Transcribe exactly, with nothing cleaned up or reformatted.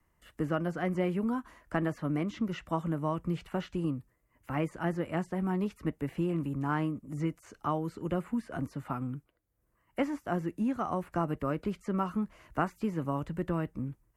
Besonders ein sehr junger kann das von Menschen gesprochene Wort nicht verstehen, weiß also erst einmal nichts mit Befehlen wie Nein, Sitz, Aus oder Fuß anzufangen. Es ist also Ihre Aufgabe, deutlich zu machen, was diese Worte bedeuten.